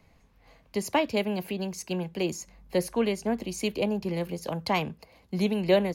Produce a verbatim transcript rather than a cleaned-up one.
Despite having a feeding scheme in place, the school has not received any deliveries on time, leaving learners